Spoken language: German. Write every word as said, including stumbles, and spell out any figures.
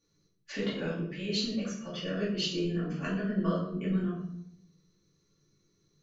Für die europäischen Exporteure bestehen auf anderen Märkten immer noch